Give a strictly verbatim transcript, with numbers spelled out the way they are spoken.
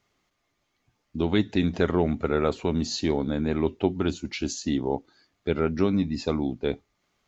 Dovette interrompere la sua missione nell'ottobre successivo per ragioni di salute.